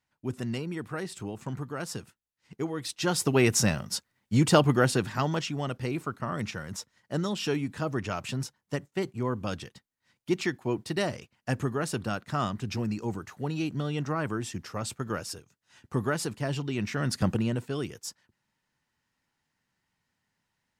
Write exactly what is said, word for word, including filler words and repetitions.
with the Name Your Price tool from Progressive. It works just the way it sounds. You tell Progressive how much you want to pay for car insurance, and they'll show you coverage options that fit your budget. Get your quote today at Progressive dot com to join the over twenty-eight million drivers who trust Progressive. Progressive Casualty Insurance Company and Affiliates.